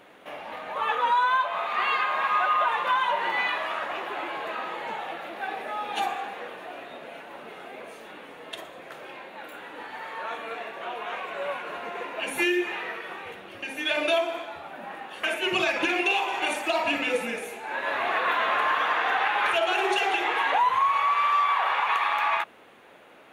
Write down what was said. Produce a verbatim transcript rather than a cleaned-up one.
Ici, ici là-dedans, est-ce que vous êtes bien mort de sloppy business?